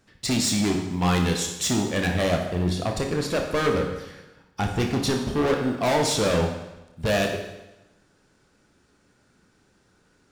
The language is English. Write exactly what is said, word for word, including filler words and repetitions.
T C U minus two and a half. And I'll take it a step further. I think it's important also that